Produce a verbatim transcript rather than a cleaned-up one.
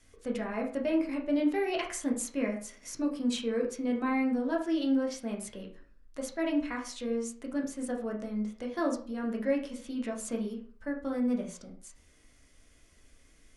The drive, the banker had been in very excellent spirits, smoking cheroots and admiring the lovely English landscape. The spreading pastures, the glimpses of woodland, the hills beyond the grey cathedral city, purple in the distance.